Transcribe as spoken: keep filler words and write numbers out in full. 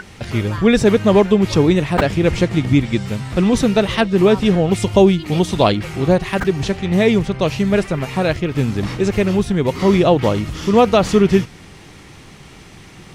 اخيرا، واللي سابتنا برضو متشوقين الحلقه الاخيره بشكل كبير جدا. فالموسم ده لحد دلوقتي هو نص قوي ونص ضعيف، وده هيتحدد بشكل نهائي يوم ستة وعشرين مارس لما الحلقه الاخيره تنزل، اذا كان الموسم يبقى قوي او ضعيف. ونودع ستوري تيل